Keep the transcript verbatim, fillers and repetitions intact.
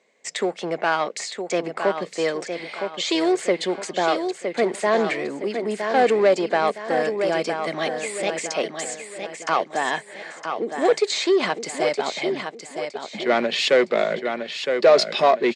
talking about David Copperfield. She also talks about Prince Andrew. We've, we've heard already about the, the idea that there might be sex tapes out there. What did she have to say about him? Joanna Sjoberg does partly